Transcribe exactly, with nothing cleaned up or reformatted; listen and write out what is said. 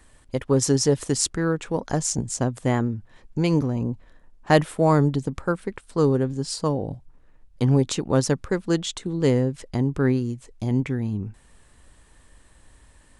It was as if the spiritual essence of them, mingling, had formed the perfect fluid of the soul, in which it was a privilege to live and breathe and dream.